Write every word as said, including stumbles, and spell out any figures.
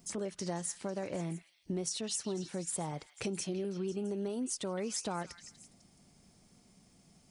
lifted us further in, Mister Swinford said. Continue reading the main story. Start.